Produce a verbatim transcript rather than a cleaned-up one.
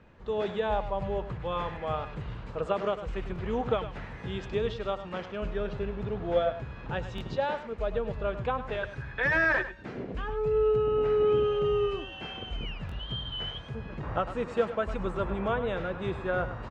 То я помог вам разобраться с этим трюком, и в следующий раз мы начнем делать что-нибудь другое. А сейчас мы пойдем устраивать контест. Эй! Отцы, всем спасибо за внимание. Надеюсь, я